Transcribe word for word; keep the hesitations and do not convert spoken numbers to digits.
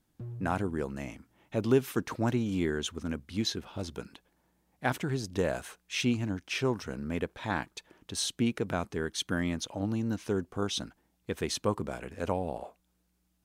not her real name, had lived for twenty years with an abusive husband. After his death, she and her children made a pact to speak about their experience only in the third person, if they spoke about it at all.